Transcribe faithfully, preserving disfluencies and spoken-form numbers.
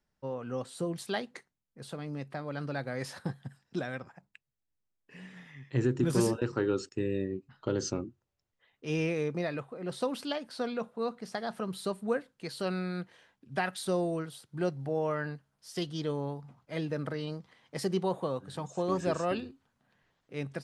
o los Souls-like. Eso a mí me está volando la cabeza, la verdad. Ese No sé tipo si, de juegos que, ¿cuáles son? eh, mira, los, jue- los Souls-like son los juegos que saca From Software, que son Dark Souls, Bloodborne, Sekiro, Elden Ring, ese tipo de juegos, que son Sí, juegos de sí, sí. rol en